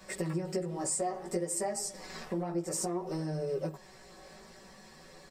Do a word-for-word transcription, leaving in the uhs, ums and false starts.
pretendiam ter, um acesso, ter acesso a uma habitação uh,